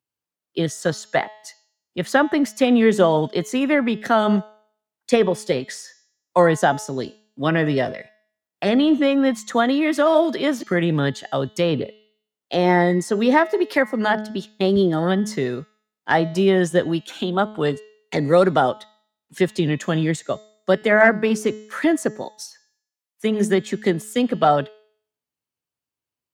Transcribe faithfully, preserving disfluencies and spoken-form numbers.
is suspect. If something's ten years old, it's either become table stakes or it's obsolete, one or the other. Anything that's twenty years old is pretty much outdated. And so we have to be careful not to be hanging on to ideas that we came up with and wrote about fifteen or twenty years ago. But there are basic principles, things that you can think about